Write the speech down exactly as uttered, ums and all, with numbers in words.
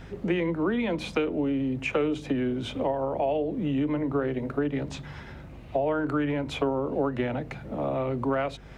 The ingredients that we chose to use are all human-grade ingredients. All our ingredients are organic, uh, grass.